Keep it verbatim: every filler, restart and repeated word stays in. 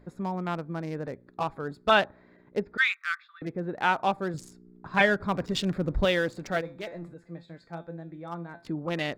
the small amount of money that it offers. But it's great, actually, because it a- offers higher competition for the players to try to get into this Commissioner's Cup, and then beyond that to win it.